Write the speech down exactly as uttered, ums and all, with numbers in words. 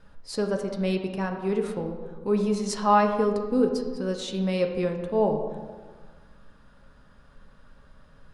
so that it may become beautiful, or uses high-heeled boots so that she may appear tall.